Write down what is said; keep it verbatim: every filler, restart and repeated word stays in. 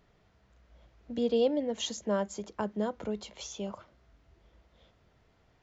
беременна в шестнадцать одна против всех